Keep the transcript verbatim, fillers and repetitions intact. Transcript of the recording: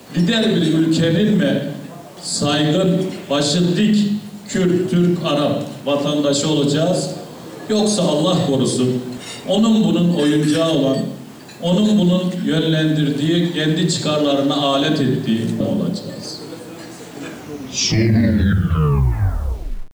lider bir ülkenin mi saygın, başı dik Kürt, Türk, Arap vatandaşı olacağız? Yoksa Allah korusun onun bunun oyuncağı olan, onun bunun yönlendirdiği, kendi çıkarlarına alet ettiği olacağız.